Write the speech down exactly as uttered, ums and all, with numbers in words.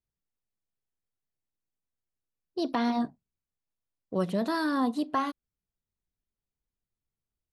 一般，我觉得一般。